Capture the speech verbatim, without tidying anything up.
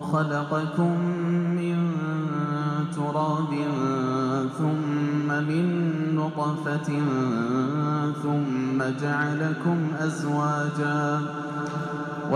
خلقكم من تراب ثم من نطفة ثم جعلكم أزواجا